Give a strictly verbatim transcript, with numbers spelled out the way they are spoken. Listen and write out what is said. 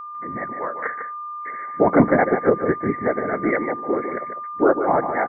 Network. Welcome to episode fifty-seven of the Emerald Show. We're a podcast